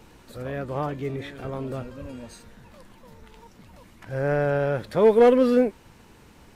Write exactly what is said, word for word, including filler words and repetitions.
Veya daha geniş alanda. Ee, tavuklarımızın